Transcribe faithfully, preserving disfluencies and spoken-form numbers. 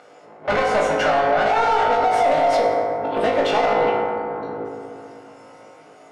I guess that's a trial, right? Yeah, that's it. You think a child?